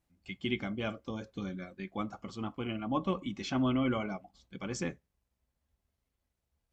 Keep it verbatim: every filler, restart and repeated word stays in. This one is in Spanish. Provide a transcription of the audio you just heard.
que quiere cambiar todo esto de, la, de cuántas personas pueden ir en la moto y te llamo de nuevo y lo hablamos. ¿Te parece?